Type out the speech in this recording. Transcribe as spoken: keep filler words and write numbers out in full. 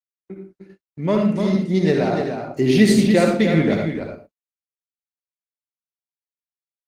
Mantinella et Jessica Pegula.